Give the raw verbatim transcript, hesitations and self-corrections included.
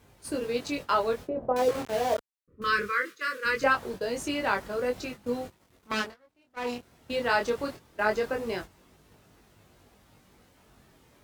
सुरवेची आवडटी बायल म्हळ्यार मारवाडच्या राजा उदयसिंह राठौराची धूव मानवती बाई ही राजपूत राजकन्या.